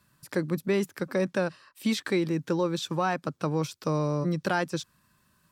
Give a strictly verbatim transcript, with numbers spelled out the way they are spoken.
Как бы у тебя есть какая-то фишка или ты ловишь вайб от того, что не тратишь.